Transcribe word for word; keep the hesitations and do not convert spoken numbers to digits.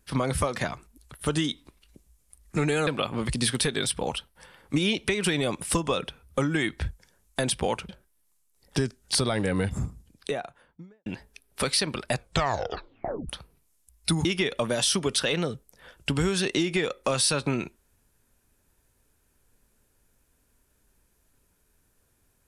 for mange folk her. Fordi, nu nævner jeg eksempler, hvor vi kan diskutere den sport. Vi er begge to enige om, fodbold og løb er en sport. Det er så langt, jeg er med. Ja, men for eksempel, at du ikke at være super trænet. Du behøver ikke at sådan...